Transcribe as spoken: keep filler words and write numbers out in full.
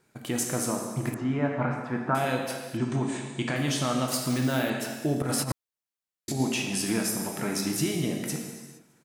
как я сказал, где расцветает любовь. И, конечно, она вспоминает образ очень известного произведения, где